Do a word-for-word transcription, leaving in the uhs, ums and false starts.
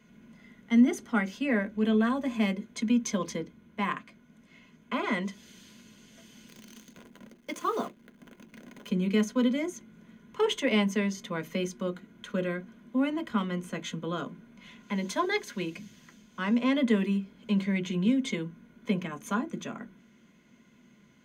And this part here would allow the head to be tilted back. And it's hollow. Can you guess what it is? Post your answers to our Facebook, Twitter, or in the comments section below. And until next week, I'm Anna Doty, encouraging you to think outside the jar.